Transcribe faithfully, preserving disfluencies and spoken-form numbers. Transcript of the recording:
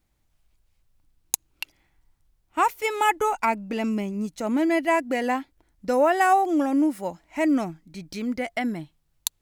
Hafi maɖo agbleme nyitsɔmemedagbe la, dɔwɔlawo ŋlɔ nu vɔ henɔ ɖiɖim ɖe eme.